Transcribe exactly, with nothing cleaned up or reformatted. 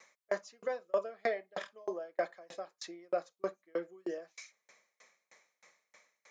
Etifeddodd yr hen dechnoleg ac aeth ati i ddatblygu'r fwyell.